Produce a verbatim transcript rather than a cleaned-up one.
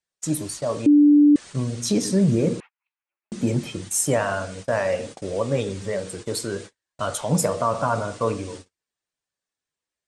技术效益，嗯，其实也一点挺像在国内这样子，就是啊、呃、从小到大呢都有